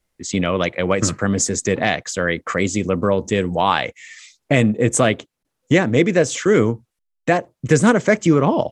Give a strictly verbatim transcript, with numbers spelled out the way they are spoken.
you know, like a white supremacist did X or a crazy liberal did Y. And it's like, yeah, maybe that's true. That does not affect you at all.